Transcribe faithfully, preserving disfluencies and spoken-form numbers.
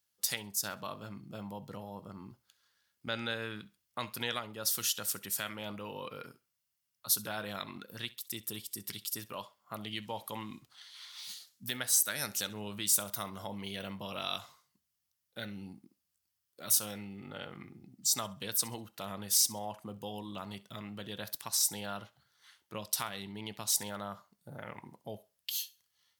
tänkt så här bara, vem, vem var bra, vem... Men eh, Anthony Elangas första fyrtiofem är ändå... Eh, alltså där är han riktigt, riktigt, riktigt bra. Han ligger bakom det mesta egentligen och visar att han har mer än bara en... Alltså en eh, snabbhet som hotar. Han är smart med boll, han, han väljer rätt passningar, bra timing i passningarna, eh, och